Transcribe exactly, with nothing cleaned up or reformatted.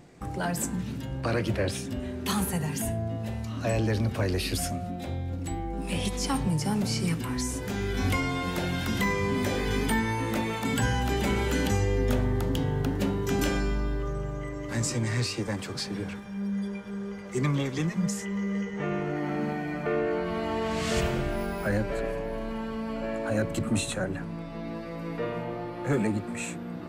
Kutlarsın. Bara gidersin. Dans edersin. Hayallerini paylaşırsın. Ve hiç yapmayacağın bir şey yaparsın. Ben seni her şeyden çok seviyorum. Benimle evlenir misin? Hayat, hayat gitmiş Charlie. Öyle gitmiş.